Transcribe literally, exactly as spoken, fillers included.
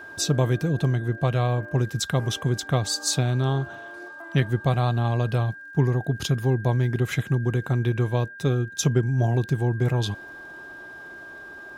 se bavíte o tom, jak vypadá politická boskovická scéna, jak vypadá nálada půl roku před volbami, kdo všechno bude kandidovat, co by mohlo ty volby rozhodnout?